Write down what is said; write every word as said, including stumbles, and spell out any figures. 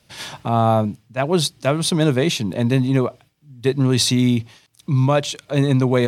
Um, that was that was some innovation. And then, you know, didn't really see much in, in the way